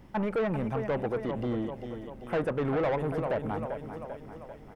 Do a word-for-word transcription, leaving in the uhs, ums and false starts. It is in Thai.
อันนี้ก็ยังเห็นทำตัวปกติดีใครจะไปรู้หรอว่าเขาคิดแบบนั้น